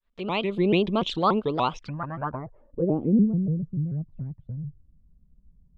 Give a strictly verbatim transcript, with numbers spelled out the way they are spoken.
They might have remained much longer lost in one another, without anyone noticing their abstraction.